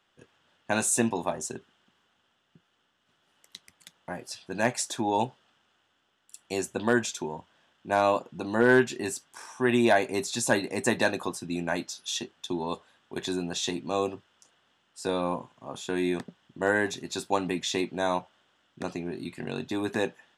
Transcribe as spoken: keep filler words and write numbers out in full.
kind of simplifies it. Right, the next tool is the merge tool. Now the merge is pretty, it's just, it's identical to the unite tool, which is in the shape mode. So I'll show you merge. It's just one big shape now, nothing that you can really do with it.